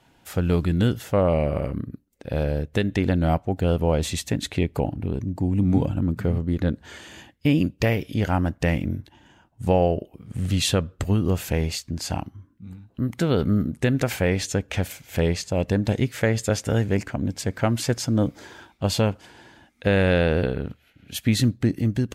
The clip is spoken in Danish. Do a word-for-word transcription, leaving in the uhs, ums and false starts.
får lukket ned for øh, den del af Nørrebrogade, hvor Assistenskirkegården, du ved, den gule mur, når man kører forbi den, en dag i ramadanen, hvor vi så bryder fasten sammen. Mm. Du ved, dem der faster kan faste, og dem der ikke faster er stadig velkomne til at komme, sætte sig ned, og så øh, spise en bid, en bid